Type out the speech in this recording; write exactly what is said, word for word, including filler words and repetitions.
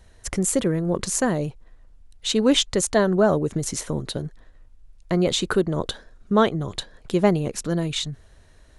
considering what to say. She wished to stand well with Missus Thornton, and yet she could not, might not, give any explanation.